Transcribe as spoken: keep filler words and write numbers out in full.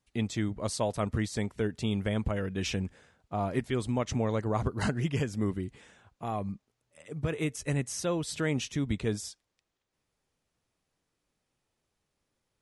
into Assault on Precinct thirteen Vampire Edition. Uh, it feels much more like a Robert Rodriguez movie. Um, but it's, and it's so strange too, because